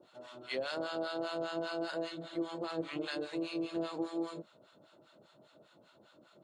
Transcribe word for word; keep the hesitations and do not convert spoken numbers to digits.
يا أيها الذين أوتوا